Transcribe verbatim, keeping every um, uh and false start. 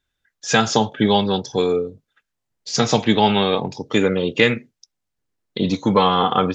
cinq cents plus grandes entre cinq cents plus grandes euh, entreprises américaines. Et du coup, ben,